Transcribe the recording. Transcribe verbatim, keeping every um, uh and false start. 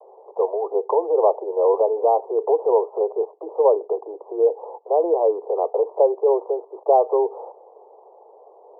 K tomu, že konzervatívne organizácie po celom svete spisovali petície naliehajúce na predstaviteľov členských štátov,